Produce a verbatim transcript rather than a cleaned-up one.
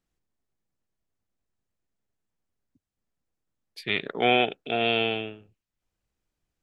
Sim, um, um,